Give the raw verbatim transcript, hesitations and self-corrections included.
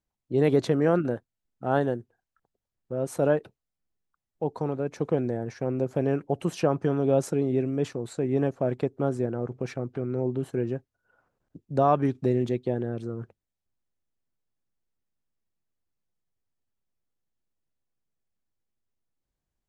Yine geçemiyorsun da. Aynen. Galatasaray o konuda çok önde yani. Şu anda Fener'in otuz şampiyonluğu, Galatasaray'ın yirmi beş olsa yine fark etmez yani, Avrupa şampiyonluğu olduğu sürece. Daha büyük denilecek yani her zaman.